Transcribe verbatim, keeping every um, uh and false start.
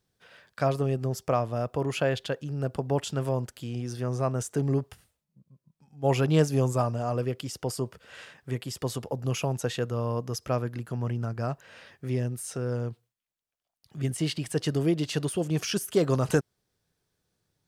każdą jedną sprawę, porusza jeszcze inne poboczne wątki związane z tym lub może nie związane, ale w jakiś sposób, w jakiś sposób odnoszące się do, do sprawy Glico Morinaga, więc, więc jeśli chcecie dowiedzieć się dosłownie wszystkiego na ten